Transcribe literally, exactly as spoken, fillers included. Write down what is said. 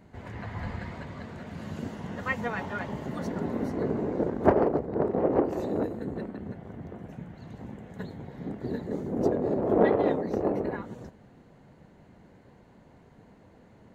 Давай, давай, давай. Вкусно, вкусно.